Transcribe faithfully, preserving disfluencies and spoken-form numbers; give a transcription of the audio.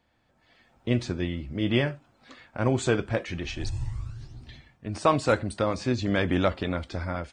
into the media, and also the Petri dishes. In some circumstances, you may be lucky enough to have